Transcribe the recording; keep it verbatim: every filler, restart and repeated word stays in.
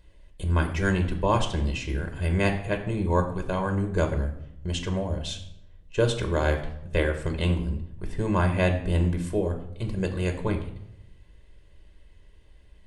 In my journey to Boston this year, I met at New York with our new governor, Mister Morris, just arrived there from England, with whom I had been before intimately acquainted.